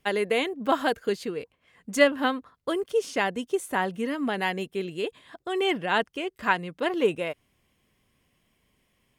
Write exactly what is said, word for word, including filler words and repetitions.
والدین بہت خوش ہوئے جب ہم ان کی شادی کی سالگرہ منانے کے لیے انہیں رات کے کھانے پر لے گئے۔